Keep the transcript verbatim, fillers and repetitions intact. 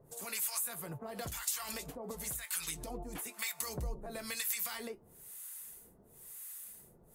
twenty-four seven, apply the pack, round, make dough every second. We don't do tick, make bro, bro, tell him in if he violate.